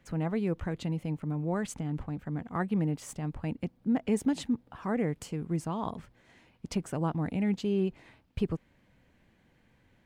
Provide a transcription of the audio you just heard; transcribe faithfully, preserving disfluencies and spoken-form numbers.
So whenever you approach anything from a war standpoint, from an argumentative standpoint, it m- is much m- harder to resolve. It takes a lot more energy. People